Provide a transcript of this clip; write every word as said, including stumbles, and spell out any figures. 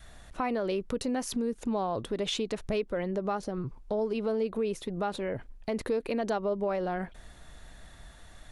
Finally, put in a smooth mold with a sheet of paper in the bottom, all evenly greased with butter, and cook in a double boiler.